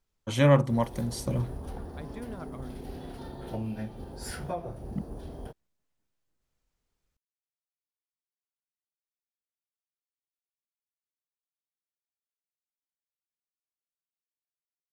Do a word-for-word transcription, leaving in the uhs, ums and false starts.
جيرارد مارتن الصراحة. 없네. 스바가.